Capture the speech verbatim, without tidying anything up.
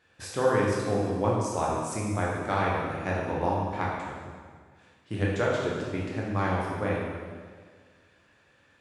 The story is told in one slide seen by the guide on the head of a long pack trail. He had judged it to be ten miles away.